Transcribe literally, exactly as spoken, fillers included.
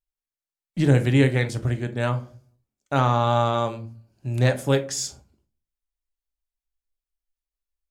you know, video games are pretty good now. Um, Netflix.